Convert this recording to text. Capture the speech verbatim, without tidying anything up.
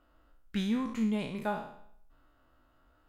biodynamiker